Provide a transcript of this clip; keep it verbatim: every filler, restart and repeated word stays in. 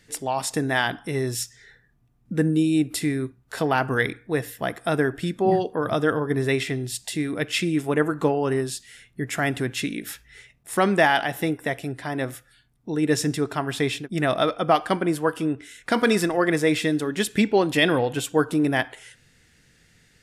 It's lost in that is the need to collaborate with like other people yeah. or other organizations to achieve whatever goal it is you're trying to achieve. From that, I think that can kind of lead us into a conversation, you know, about companies working, companies and organizations, or just people in general, just working in that